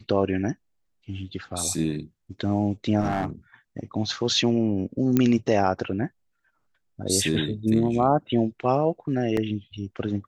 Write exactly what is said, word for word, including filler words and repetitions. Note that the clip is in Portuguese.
território, né? Que a gente fala. Sim. Então tinha Uhum. é, como se fosse um, um mini teatro, né? Aí as Sim, pessoas iam entendi. lá, tinha um palco, né? E a gente, por exemplo,